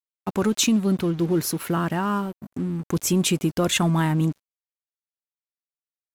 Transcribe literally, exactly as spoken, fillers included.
apărut și în Vântul Duhul Suflarea, puțin cititori și-au mai amintit